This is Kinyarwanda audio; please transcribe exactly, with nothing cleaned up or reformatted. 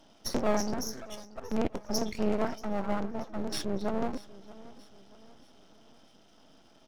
Sorana ni ukumubwira amagambo amusubizamo